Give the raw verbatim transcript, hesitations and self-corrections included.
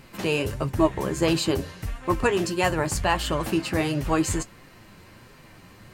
Day of Mobilization, we're putting together a special featuring voices